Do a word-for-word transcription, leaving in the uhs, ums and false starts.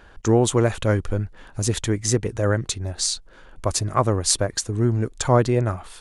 Drawers were left open, as if to exhibit their emptiness, but in other respects the room looked tidy enough,